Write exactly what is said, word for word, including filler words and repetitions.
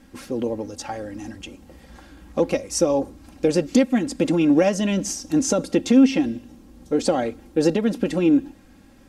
filled orbital that's higher in energy. Okay, so there's a difference between resonance and substitution, or sorry, there's a difference between